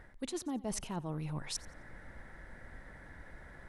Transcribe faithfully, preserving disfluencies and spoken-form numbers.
Which is my best cavalry horse?